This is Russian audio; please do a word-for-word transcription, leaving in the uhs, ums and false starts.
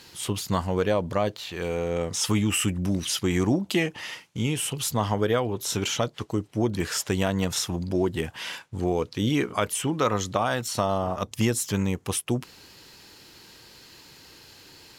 собственно говоря, брать свою судьбу в свои руки и, собственно говоря, вот совершать такой подвиг стояния в свободе. Вот. И отсюда рождаются ответственные поступки.